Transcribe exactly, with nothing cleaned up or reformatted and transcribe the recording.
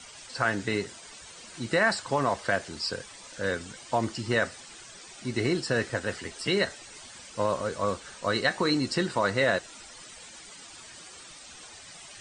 tegn ved i deres grundopfattelse øh, om de her i det hele taget kan reflektere. Og, og, og, og jeg kunne egentlig tilføje her,